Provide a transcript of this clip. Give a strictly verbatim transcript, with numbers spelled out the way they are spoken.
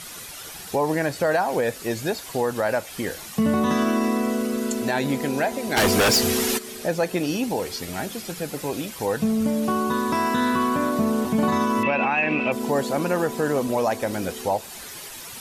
What we're going to start out with is this chord right up here. Now you can recognize this as like an E voicing, right? Just a typical E chord. But I'm, of course, I'm going to refer to it more like I'm in the twelfth